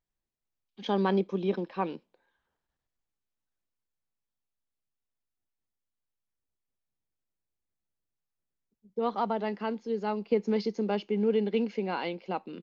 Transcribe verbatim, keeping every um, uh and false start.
schon manipulieren kann. Doch, aber dann kannst du dir sagen, okay, jetzt möchte ich zum Beispiel nur den Ringfinger einklappen.